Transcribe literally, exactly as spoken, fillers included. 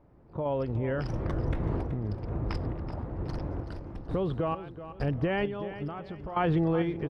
calling here. Hmm. Bill's gone. And Daniel, not surprisingly,